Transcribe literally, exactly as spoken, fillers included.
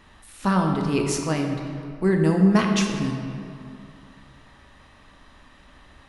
"Found it," he exclaimed. "We're no match for him."